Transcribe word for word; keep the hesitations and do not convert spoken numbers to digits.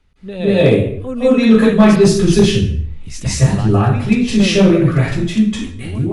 Nay, only look at my disposition. Is that likely to show ingratitude to anyone?